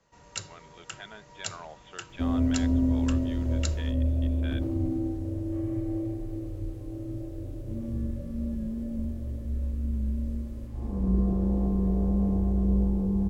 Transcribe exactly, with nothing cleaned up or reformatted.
When Lieutenant General Sir John Maxwell reviewed his case, he said,